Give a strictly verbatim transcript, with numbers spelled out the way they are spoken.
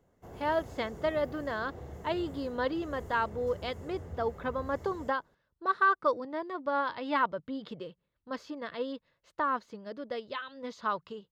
Health centre ꯑꯗꯨꯅ ꯑꯩꯒꯤ ꯃꯔꯤ ꯃꯇꯥꯕꯨ ꯑꯦꯗꯃꯤꯠ ꯇꯧꯈ꯭ꯔꯕ ꯃꯇꯨꯡꯗ ꯃꯍꯥꯛꯀ ꯎꯅꯅꯕ ꯑꯌꯥꯕ ꯄꯤꯈꯤꯗꯦ, ꯃꯁꯤꯅ ꯑꯩ ꯁ꯭ꯇꯥꯐꯁꯤꯡ ꯑꯗꯨꯗ ꯌꯥꯝꯅ ꯁꯥꯎꯈꯤ꯫